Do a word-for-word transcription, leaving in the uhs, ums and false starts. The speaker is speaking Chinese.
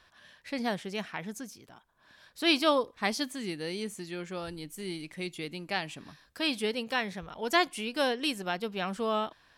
剩下的时间还是自己的。所以就还是自己的意思就是说你自己可以决定干什么，可以决定干什么。我再举一个例子吧，就比方说